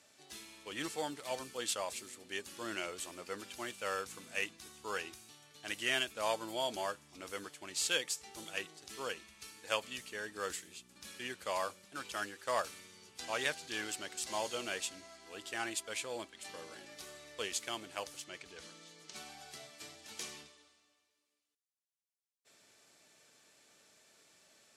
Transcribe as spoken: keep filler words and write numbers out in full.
Well, uniformed Auburn police officers will be at the Brunos on November twenty-third from eight to three, and again at the Auburn Walmart on November twenty-sixth from eight to three to help you carry groceries to your car and return your cart. All you have to do is make a small donation to the Lee County Special Olympics program. Please come and help us make a difference.